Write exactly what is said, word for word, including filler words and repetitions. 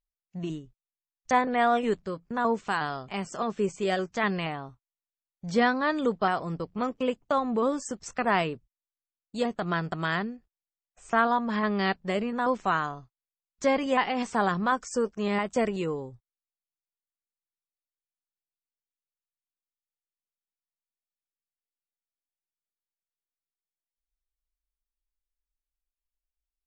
di channel YouTube Naufal S Official Channel. Jangan lupa untuk mengklik tombol subscribe. Ya teman-teman, salam hangat dari Naufal. Ceria eh salah maksudnya cerio.